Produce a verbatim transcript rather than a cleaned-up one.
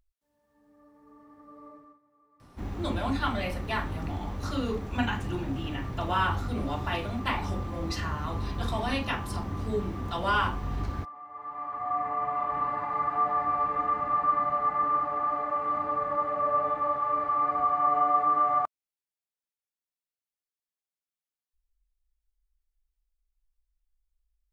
หนูไม่ต้องทำอะไรสักอย่างเลยหมอคือมันอาจจะดูเหมือนดีนะแต่ว่าคือหนูว่าไปตั้งแต่หกโมงเช้าแล้วเขาก็ให้กลับสองทุ่มแต่ว่า